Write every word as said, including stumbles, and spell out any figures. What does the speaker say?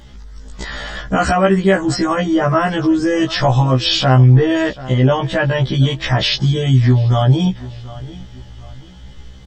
و خبر دیگر، حوثی‌های یمن روز چهارشنبه اعلام کردند که یک کشتی یونانی